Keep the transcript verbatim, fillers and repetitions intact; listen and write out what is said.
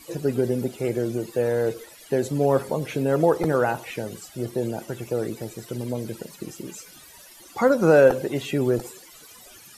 relatively good indicator that there there's more function, there are more interactions within that particular ecosystem among different species. Part of the, the issue with